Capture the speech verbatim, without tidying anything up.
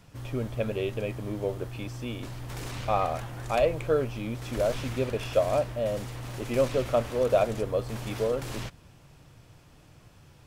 too intimidated to make the move over to P C, uh, I encourage you to actually give it a shot, and if you don't feel comfortable adapting to a mouse and keyboard,